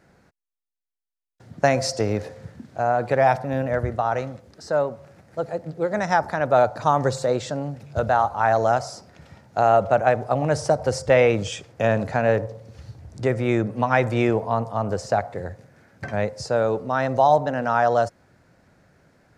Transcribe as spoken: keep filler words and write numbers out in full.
Thanks, Steve. Uh, good afternoon, everybody. So, look, we're going to have kind of a conversation about I L S, uh, but I, I want to set the stage and kind of give you my view on, on the sector, right? So my involvement in I L S